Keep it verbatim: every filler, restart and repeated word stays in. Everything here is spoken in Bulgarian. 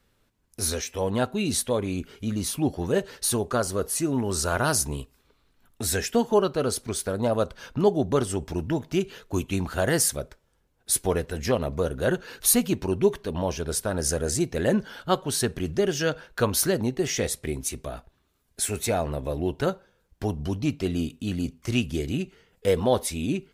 Защо някои истории или слухове се оказват силно заразни? Защо хората разпространяват много бързо продукти, които им харесват? Според Джона Бъргър, всеки продукт може да стане заразителен, ако се придържа към следните шест принципа. Социална валута, подбудители или тригери, емоции,